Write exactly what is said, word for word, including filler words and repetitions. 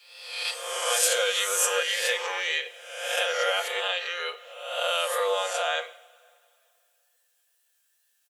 My strategy was to let you take the lead, and draft behind you uh, for a long time.